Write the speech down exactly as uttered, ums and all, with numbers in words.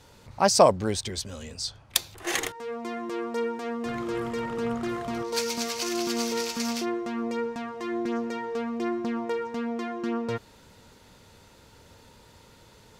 I saw Brewster's Millions.